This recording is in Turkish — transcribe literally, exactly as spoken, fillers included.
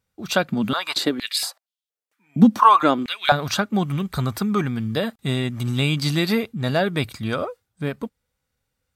uçak moduna geçebiliriz. Bu programda yani uçak modunun tanıtım bölümünde e, dinleyicileri neler bekliyor ve bu